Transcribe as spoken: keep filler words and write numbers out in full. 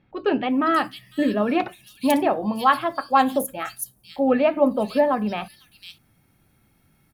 กูตื่นเต้นมากหรือเราเรียกงั้นเดี๋ยวมึงว่าถ้าสักวันศุกร์เนี่ยกูเรียกรวมตัวเพื่อนเราดีไหม